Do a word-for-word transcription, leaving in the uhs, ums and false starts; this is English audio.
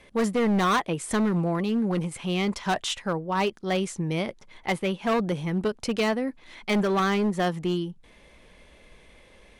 Was there not a summer morning when his hand touched her white lace mitt as they held the hymn book together, and the lines of the